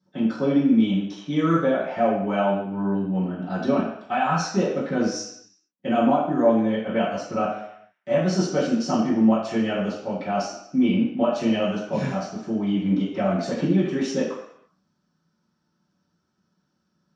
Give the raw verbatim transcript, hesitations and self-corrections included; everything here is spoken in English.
including men, care about how well rural women are doing. I ask that because, and I might be wrong there about this, but I have a suspicion that some people might tune out of this podcast, men might tune out of this podcast before we even get going. So can you address that